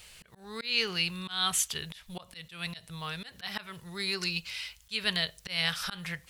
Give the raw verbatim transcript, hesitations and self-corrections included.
really mastered what they're doing at the moment. They haven't really given it their one hundred